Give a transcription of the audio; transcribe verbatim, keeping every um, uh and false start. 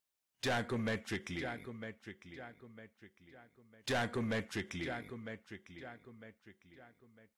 Diagometrically, diagometrically, diagometrically, diagometrically, diagometrically, diagometrically, diagometrically, diagometrically.